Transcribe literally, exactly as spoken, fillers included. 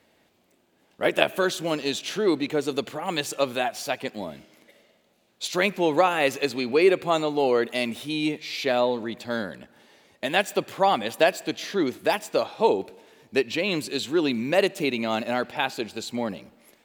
Right? That first one is true because of the promise of that second one. Strength will rise as we wait upon the Lord, and he shall return. And that's the promise, that's the truth, that's the hope that James is really meditating on in our passage this morning.